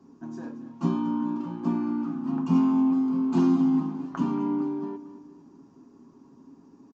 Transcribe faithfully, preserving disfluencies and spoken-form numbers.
That's it.